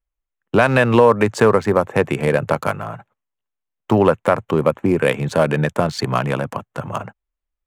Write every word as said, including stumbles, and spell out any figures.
Lännen lordit seurasivat heti heidän takanaan. Tuulet tarttuivat viireihin saaden ne tanssimaan ja lepottamaan.